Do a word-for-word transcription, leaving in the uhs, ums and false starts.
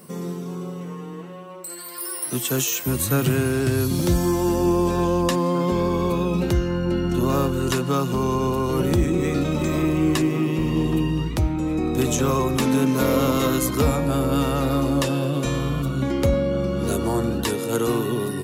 دو چشم تر ما دو ابر بهاری به جان و دل از غم نمانده قرار